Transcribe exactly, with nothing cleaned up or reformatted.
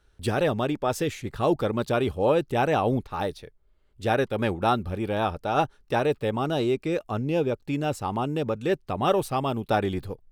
જ્યારે અમારી પાસે શિખાઉ કર્મચારી હોય ત્યારે આવું થાય છે. જ્યારે તમે ઉડાન ભરી રહ્યા હતા ત્યારે તેમાંના એકે અન્ય વ્યક્તિના સામાનને બદલે તમારો સામાન ઉતારી લીધો.